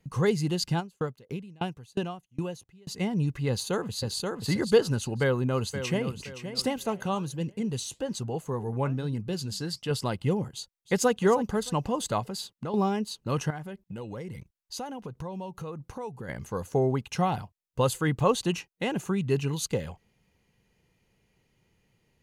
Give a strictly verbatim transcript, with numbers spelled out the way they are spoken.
Crazy discounts for up to eighty-nine percent off U S P S and U P S services. services. So your business will barely notice the change. Stamps dot com has been indispensable for over one million businesses just like yours. It's like your own personal post office. No lines, no traffic, no waiting. Sign up with promo code PROGRAM for a four-week trial, plus free postage and a free digital scale.